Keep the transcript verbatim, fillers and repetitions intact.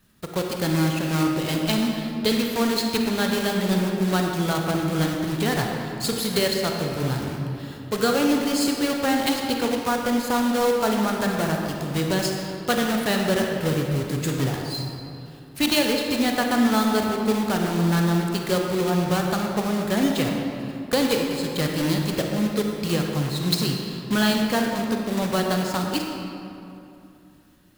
Narkotika Nasional B N N dan divonis di pengadilan dengan hukuman delapan bulan penjara, subsidiar satu bulan. Pegawai negeri sipil P N S di Kabupaten Sanggau, Kalimantan Barat itu bebas pada November dua ribu tujuh belas. Fidelis dinyatakan melanggar hukum karena menanam tiga puluhan batang pohon ganja. Ganja itu sejatinya tidak untuk dia konsumsi, melainkan untuk pengobatan sang istri